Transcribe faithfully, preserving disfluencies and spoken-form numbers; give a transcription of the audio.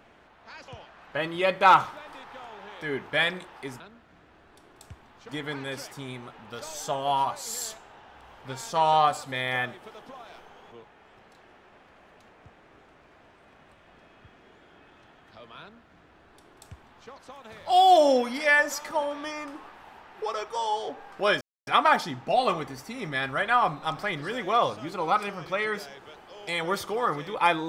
Ben Yedder. Dude, Ben is giving this team the sauce. The sauce, man. Oh, yes, Coleman. What a goal. What is I'm actually balling with this team, man. Right now, I'm, I'm playing really well. Using a lot of different players. And we're scoring. We do. I